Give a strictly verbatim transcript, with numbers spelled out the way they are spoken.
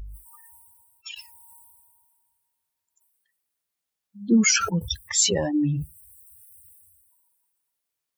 Душ от Xiaomi.